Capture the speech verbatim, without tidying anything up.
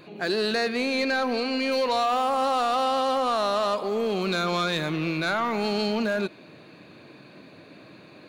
الذين هم يراءون ويمنعون